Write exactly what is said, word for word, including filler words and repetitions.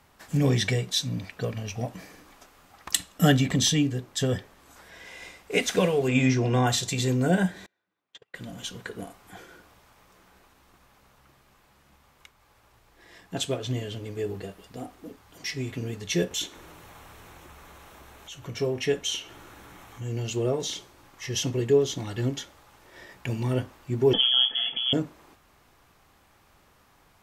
noise gates and God knows what. And you can see that uh, it's got all the usual niceties in there. Take a nice look at that. That's about as near as I'm going to be able to get with that, but I'm sure you can read the chips. Some control chips, who knows what else. I'm sure somebody does, I don't. Don't matter, you boys know.